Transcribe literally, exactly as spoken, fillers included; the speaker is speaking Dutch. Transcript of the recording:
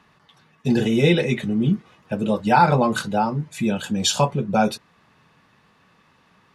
In de reële economie hebben we dat jarenlang gedaan via een gemeenschappelijk buitenlandbeleid.